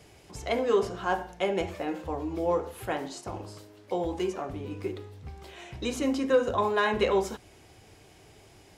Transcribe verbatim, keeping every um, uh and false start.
And we also have M F M for more French songs. All these are really good. Listen to those online. They also